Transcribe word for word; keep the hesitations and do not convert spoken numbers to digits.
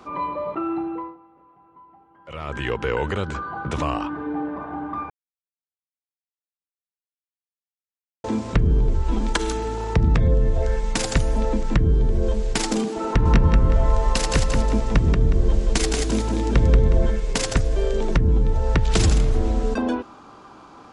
Radio Beograd dva.